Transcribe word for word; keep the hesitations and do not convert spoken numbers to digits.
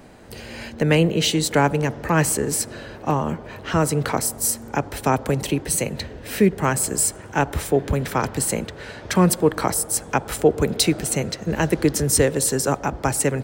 The main issues driving up prices are housing costs up five point three percent, food prices up four point five percent, transport costs up four point two percent, and other goods and services are up by seven